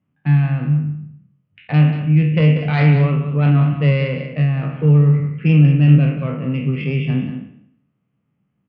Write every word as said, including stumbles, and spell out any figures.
Um, as you said, I was one of the uh, four female members for the negotiation.